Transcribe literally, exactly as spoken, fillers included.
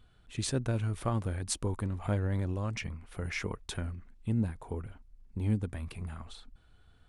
She said that her father had spoken of hiring a lodging for a short term in that quarter, near the banking house.